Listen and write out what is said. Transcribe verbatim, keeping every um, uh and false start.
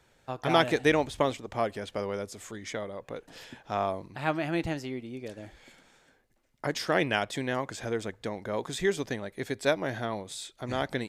Oh, I'm not get, they don't sponsor the podcast, by the way. That's a free shout out. But um, how many how many times a year do you go there? I try not to now because Heather's like, don't go. Because here's the thing, like if it's at my house, I'm not going